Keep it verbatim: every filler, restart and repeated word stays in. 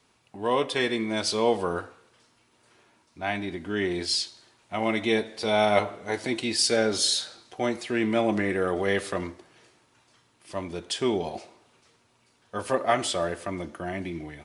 rotating this over ninety degrees, I want to get, uh, I think he says zero point three millimeter away from from the tool, or from, I'm sorry, from the grinding wheel.